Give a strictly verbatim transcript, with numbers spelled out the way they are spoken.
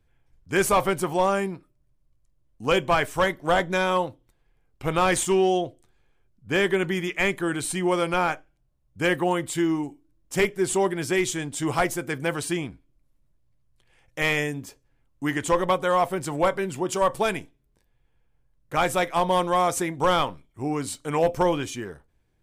This offensive line, led by Frank Ragnow, Penei Sewell, they're going to be the anchor to see whether or not they're going to take this organization to heights that they've never seen. And we could talk about their offensive weapons, which are plenty. Guys like Amon-Ra Saint Brown, who was an all-pro this year.